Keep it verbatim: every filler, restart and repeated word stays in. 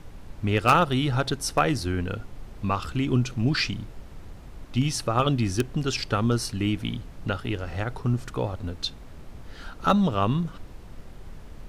Merari hatte zwei Söhne, Machli und Mushi. Dies waren die Sippen des Stammes Levi, nach ihrer Herkunft geordnet. Amram